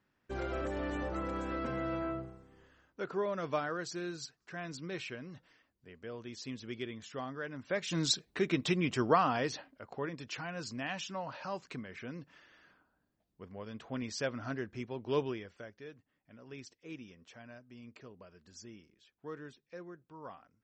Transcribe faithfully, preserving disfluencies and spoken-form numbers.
The coronavirus's transmission, the ability seems to be getting stronger, and infections could continue to rise, according to China's National Health Commission, with more than twenty-seven hundred people globally affected and at least eighty in China being killed by the disease. Reuters' Edward Baran